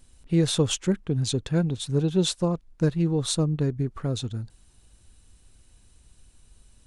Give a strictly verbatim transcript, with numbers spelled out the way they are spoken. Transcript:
He is so strict in his attendance that it is thought that he will someday be president.